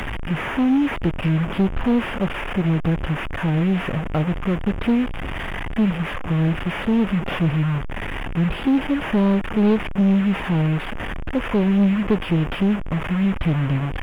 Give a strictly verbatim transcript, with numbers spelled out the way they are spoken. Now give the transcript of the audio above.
The sons became keepers of Philodetus' cows and other property, and his wife a servant to him, and he himself lived near his house, performing the duty of an attendant.